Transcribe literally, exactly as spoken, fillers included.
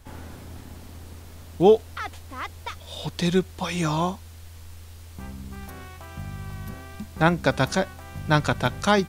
お、ホテルっぽいよ。なんか高いなんか高い